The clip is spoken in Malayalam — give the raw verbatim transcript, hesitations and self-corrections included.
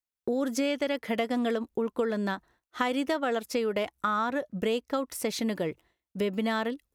ഊർജേതര ഘടകങ്ങളും ഉൾക്കൊള്ളുന്ന ഹരിതവളർച്ചയുടെ ആറ് ബ്രേക്ക്ഔട്ട് സെഷനുകൾ വെബിനാറിൽ